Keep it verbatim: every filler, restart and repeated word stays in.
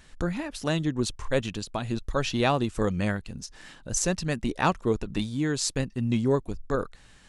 Perhaps Lanyard was prejudiced by his partiality for Americans, a sentiment the outgrowth of the years spent in New York with Burke.